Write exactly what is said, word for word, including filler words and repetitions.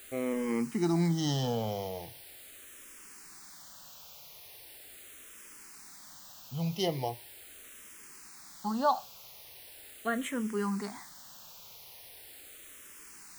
嗯，这个东西用电吗？不用，完全不用电。